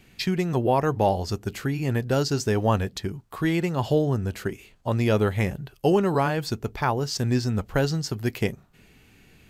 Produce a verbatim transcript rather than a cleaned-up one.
shooting the water balls at the tree, and it does as they want it to, creating a hole in the tree. On the other hand, Owen arrives at the palace and is in the presence of the king.